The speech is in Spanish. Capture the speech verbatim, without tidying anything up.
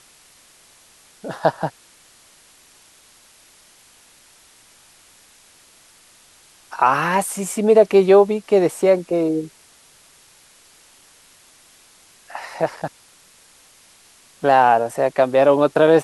Ah, sí, sí, mira que yo vi que decían que claro, o sea, cambiaron otra vez